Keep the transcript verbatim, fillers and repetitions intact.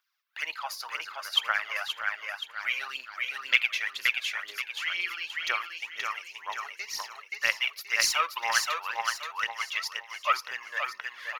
Pentecostalism, Pentecostalism Australia, Australia, really, really, mega churches, mega churches, really don't think there's anything wrong with this. They're, they're so blind to it that they're just open, open.